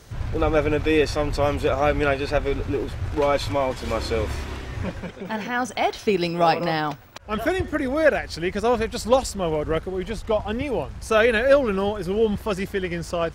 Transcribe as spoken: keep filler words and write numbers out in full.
When I'm having a beer sometimes at home, you know, just have a little wry smile to myself. And how's Ed feeling right now? I'm feeling pretty weird actually, because I've just lost my world record, but we've just got a new one. So, you know, all in all, it's a warm, fuzzy feeling inside.